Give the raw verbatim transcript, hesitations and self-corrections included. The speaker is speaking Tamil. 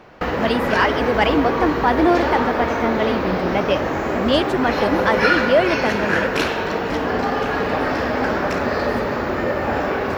மலேசியா இதுவரை மொத்தம் பதினோரு தங்கப் பதக்கங்களை வென்றுள்ளது. நேற்று மட்டும் அது ஏழு தங்கங்களை